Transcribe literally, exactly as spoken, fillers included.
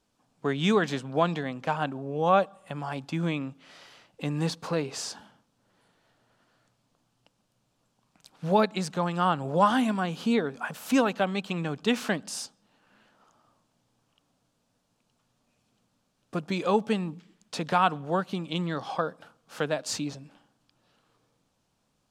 where you are just wondering, God, what am I doing in this place? What is going on? Why am I here? I feel like I'm making no difference. But be open to God working in your heart for that season.